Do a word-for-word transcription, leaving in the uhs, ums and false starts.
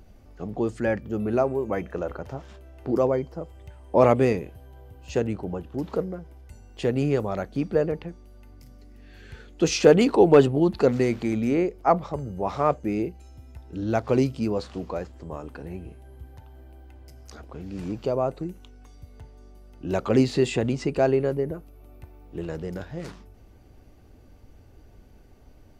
हमको फ्लैट जो मिला वो वाइट कलर का था, पूरा वाइट था, और हमें शनि को मजबूत करना है। शनि ही हमारा की प्लेनेट है। तो शनि को मजबूत करने के लिए अब हम वहां पे लकड़ी की वस्तु का इस्तेमाल करेंगे। आप कहेंगे ये क्या बात हुई, लकड़ी से शनि से क्या लेना देना? लेना देना है।